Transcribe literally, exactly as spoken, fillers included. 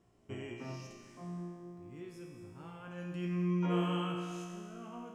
Diesem Wahnen die Maske